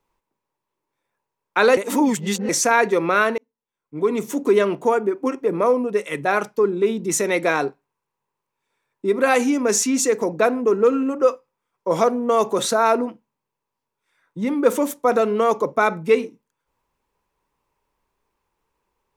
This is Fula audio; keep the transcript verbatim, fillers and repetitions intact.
Alaji Fouye Sadio Mané ngoni fukoyankoɓe ɓurɓe mawnude e dartol leydi Sénégal. Ibrahima Cissé ko gando lolluɗo o honno ko Saloum. Yimɓe fof padanno ko Pape Gueye.